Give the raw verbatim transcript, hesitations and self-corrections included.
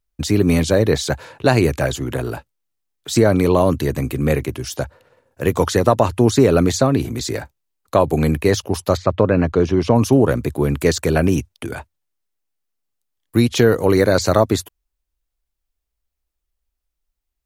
silmiensä edessä lähietäisyydellä. Sijainnilla on tietenkin merkitystä. Rikoksia tapahtuu siellä, missä on ihmisiä. Kaupungin keskustassa todennäköisyys on suurempi kuin keskellä niittyä. Reacher oli eräässä rapistu